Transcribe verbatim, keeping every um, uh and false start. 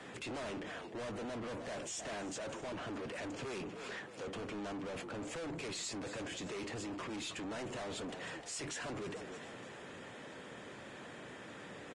fifty-nine, while the number of deaths stands at one hundred three. The total number of confirmed cases in the country to date has increased to nine thousand six hundred.